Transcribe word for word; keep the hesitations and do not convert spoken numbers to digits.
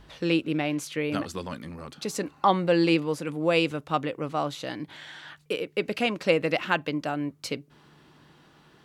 completely mainstream. That was the lightning rod. Just an unbelievable sort of wave of public revulsion. It, it became clear that it had been done to